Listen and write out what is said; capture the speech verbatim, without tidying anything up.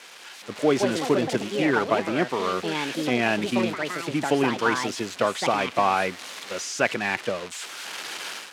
The poison is put into the ear by the Emperor, and he he fully embraces his dark side by the second act of